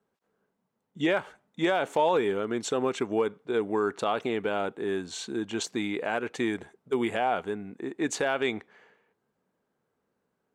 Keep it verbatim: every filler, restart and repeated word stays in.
Yeah, yeah, I follow you. I mean, so much of what uh, we're talking about is uh, just the attitude that we have, and i- it's having